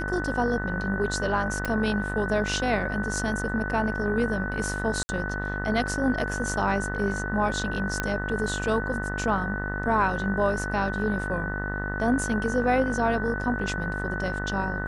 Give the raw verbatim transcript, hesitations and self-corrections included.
mechanical development in which the lungs come in for their share and the sense of mechanical rhythm is fostered. An excellent exercise is marching in step to the stroke of the drum, proud in Boy Scout uniform. Dancing is a very desirable accomplishment for the deaf child.